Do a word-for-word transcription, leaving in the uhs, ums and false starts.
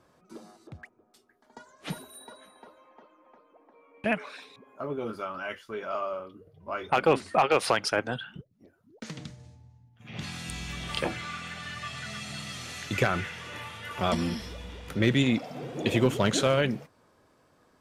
Yeah. I would go zone actually. Uh, like I'll go. I'll go flank side then. Yeah. Okay. You can. Um, maybe if you go flank side,